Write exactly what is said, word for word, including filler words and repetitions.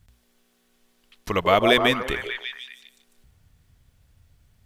Probablemente.